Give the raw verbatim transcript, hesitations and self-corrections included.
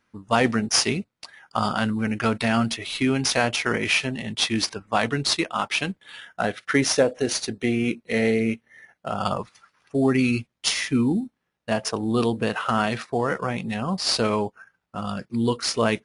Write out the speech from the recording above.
vibrancy. Uh, and we're going to go down to hue and saturation and choose the vibrancy option. I've preset this to be a uh, forty-two. That's a little bit high for it right now, so uh, it looks like